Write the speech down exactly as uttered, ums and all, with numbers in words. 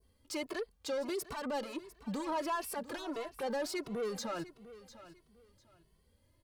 चित्र चौबीस फरवरी दू हजार सत्रह में प्रदर्शित भेल छल।